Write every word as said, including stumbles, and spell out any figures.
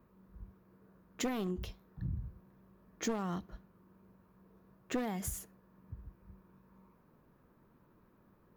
drink, drop, dress.